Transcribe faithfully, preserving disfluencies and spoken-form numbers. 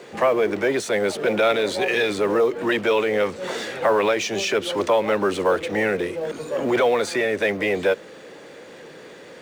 Probably the biggest thing that's been done is, is a re rebuilding of our relationships with all members of our community. We don't want to see anything being dead.